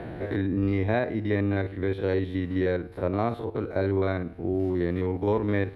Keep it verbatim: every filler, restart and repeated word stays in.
النهائي ديالنا كيفاش غيجي ديال تناسق الالوان ويعني والغورميت